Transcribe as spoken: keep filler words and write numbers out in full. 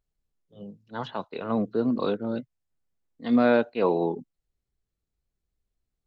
Ừ, năm sáu tiếng là cũng tương đối rồi, nhưng mà kiểu